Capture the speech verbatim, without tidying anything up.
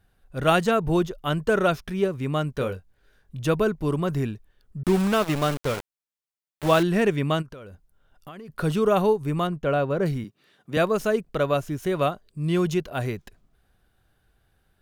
राजा भोज आंतरराष्ट्रीय विमानतळ, जबलपूरमधील डुमना विमानतळ, ग्वाल्हेर विमानतळ आणि खजुराहो विमानतळावरही व्यावसायिक प्रवासी सेवा नियोजित आहेत.